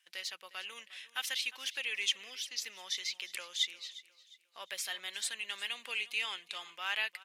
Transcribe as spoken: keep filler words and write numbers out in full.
Αυτές αποκαλούν αυταρχικούς περιορισμούς στις δημόσιες συγκεντρώσεις. Ο απεσταλμένος των Ηνωμένων Πολιτειών, Τόμ Μπάρακ,